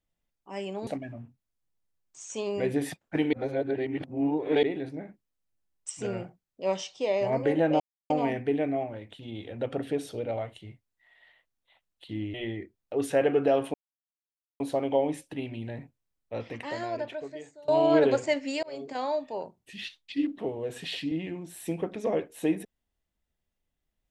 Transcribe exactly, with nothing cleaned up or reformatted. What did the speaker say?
Aí não. Eu também não. Sim, Mas esse primeiro da da Amy Blue é eles, né? sim. Da... Eu acho que é. Eu Não, não lembro abelha bem, não, é não. abelha não, é que é da professora lá que, que o cérebro dela funciona igual um streaming, né? Ela tem que estar na Ah, o área da de professora. cobertura. Você viu Eu então, pô? assisti, pô, assisti os cinco episódios, seis